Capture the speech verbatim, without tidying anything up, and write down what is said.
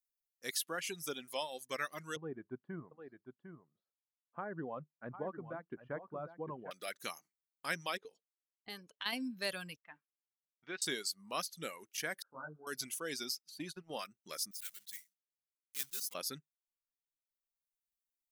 Expressions that involve but are unrelated to tombs. Related to tombs. Hi everyone, and Hi welcome everyone, back to Czech Class one oh one dot com. I'm Michael. And I'm Veronica. This is Must Know Czech Slang Words and Phrases, Season one, Lesson seventeen. In this lesson,